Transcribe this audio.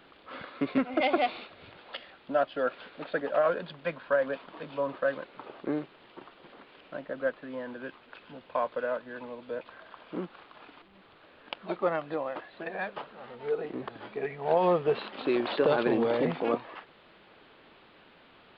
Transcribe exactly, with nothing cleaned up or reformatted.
Not sure. Looks like it, oh, it's a big fragment, big bone fragment. Mm. I think I've got to the end of it. We'll pop it out here in a little bit. Mm. Look what I'm doing. See that? I'm really mm. getting all of this. So you still have it in tinfoil.